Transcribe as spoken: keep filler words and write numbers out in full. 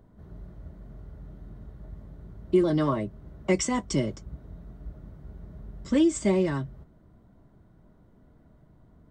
Illinois. Accepted. Please say a.